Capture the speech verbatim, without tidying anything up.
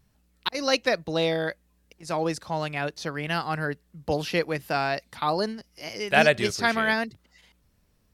I like that Blair is always calling out Serena on her bullshit with uh, Colin. That I do This appreciate. time around.